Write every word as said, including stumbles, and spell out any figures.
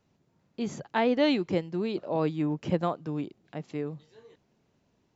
is either you can do it or you cannot do it I feel